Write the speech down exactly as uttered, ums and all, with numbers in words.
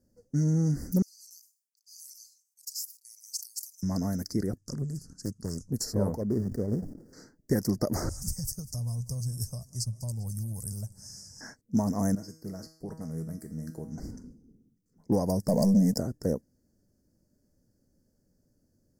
Mm, no, mä oon aina kirjoittanut niitä. Mitä se on? Oli? Tietyllä tavalla, tietyllä tavalla tosi iso paluu juurille. Mä oon aina sitten yleensä purkanut jotenkin niin kuin luovalla tavalla niitä, että